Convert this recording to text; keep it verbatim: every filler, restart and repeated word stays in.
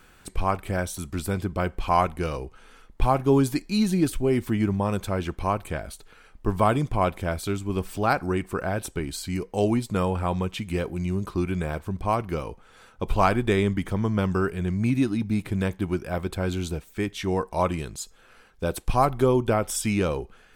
This podcast is presented by Podgo. Podgo is the easiest way for you to monetize your podcast, providing podcasters with a flat rate for ad space so you always know how much you get when you include an ad from Podgo. Apply today and become a member and immediately be connected with advertisers that fit your audience. That's podgo dot co.